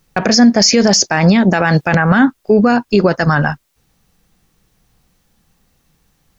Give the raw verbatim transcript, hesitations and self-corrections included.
Representació d'Espanya davant Panamà, Cuba i Guatemala.